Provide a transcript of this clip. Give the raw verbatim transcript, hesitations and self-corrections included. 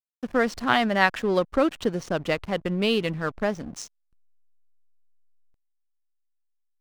The first time an actual approach to the subject had been made in her presence.